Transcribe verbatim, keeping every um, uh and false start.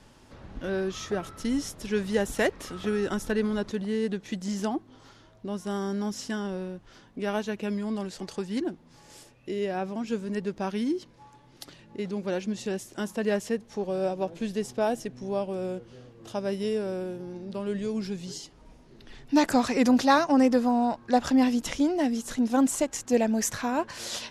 Euh, je suis artiste, je vis à Sète. J'ai installé mon atelier depuis dix ans dans un ancien euh, garage à camions dans le centre-ville. Et avant, je venais de Paris. Et donc voilà, je me suis installée à Sète pour euh, avoir plus d'espace et pouvoir euh, travailler euh, dans le lieu où je vis. D'accord. Et donc là, on est devant la première vitrine, la vitrine vingt-sept de la Mostra.